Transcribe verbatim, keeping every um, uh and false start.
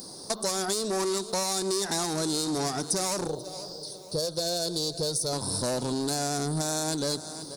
أطعموا القانع والمعتر كذلك سخرناها لك